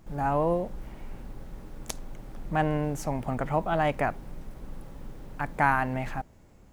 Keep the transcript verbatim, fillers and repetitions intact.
แล้วมันส่งผลกระทบอะไรกับอาการไหมครับ